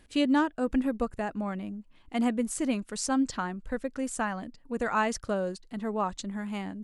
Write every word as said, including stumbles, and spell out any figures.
She had not opened her book that morning, and had been sitting for some time perfectly silent, with her eyes closed and her watch in her hand.